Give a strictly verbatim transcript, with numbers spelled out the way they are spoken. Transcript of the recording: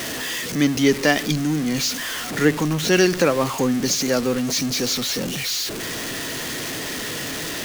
Mendieta y Núñez reconocer el trabajo investigador en ciencias sociales.